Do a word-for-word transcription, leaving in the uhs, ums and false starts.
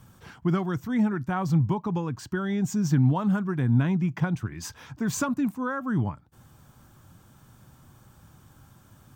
With over three hundred thousand bookable experiences in one hundred ninety countries, there's something for everyone.